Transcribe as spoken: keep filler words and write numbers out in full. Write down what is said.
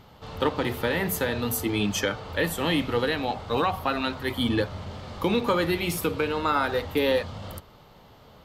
Troppa differenza e non si vince. Adesso noi proveremo, proverò a fare un'altra kill. Comunque avete visto bene o male che